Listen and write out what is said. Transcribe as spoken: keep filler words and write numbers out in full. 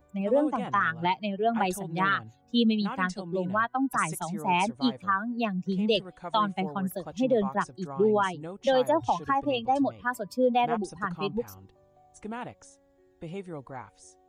ในเรื่องต่างๆและในเรื่องใบสัญญาที่ไม่มีการตกลงว่าต้องจ่าย สองแสน อีกทั้งยังทิ้งเด็กตอนไปคอนเสิร์ตให้เดินกลับอีกด้วยโดยเจ้าของค่ายเพลงได้หมดท่าสดชื่นได้ระบุผ่าน Facebook Schematics Behavioral Graphs